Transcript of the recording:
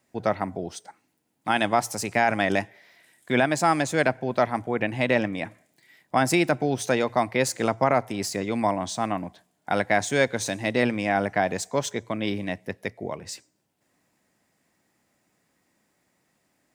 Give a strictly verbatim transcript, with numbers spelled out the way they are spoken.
puutarhan puusta. Nainen vastasi käärmeelle, kyllä me saamme syödä puutarhan puiden hedelmiä, vain siitä puusta, joka on keskellä paratiisia, Jumala on sanonut, älkää syökö sen hedelmiä, älkää edes koskeko niihin, ettette kuolisi.